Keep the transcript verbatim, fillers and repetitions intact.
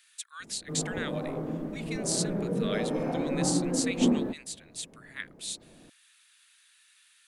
to Earth's externality, we can sympathize with them in this sensational instance, perhaps.